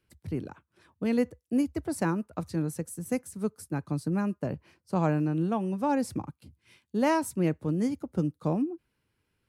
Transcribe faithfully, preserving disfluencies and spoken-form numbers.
prilla. Och enligt nittio procent av trehundrasextiosex vuxna konsumenter så har den en långvarig smak. Läs mer på niko punkt com